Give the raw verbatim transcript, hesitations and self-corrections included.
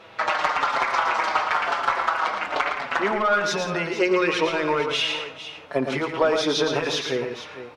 Few words in the English language and few places in history